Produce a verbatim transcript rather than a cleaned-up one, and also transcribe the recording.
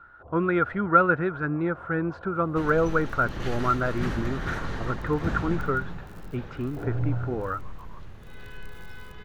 Only a few relatives and near friends stood on the railway platform on that evening of October twenty-first, eighteen fifty-four.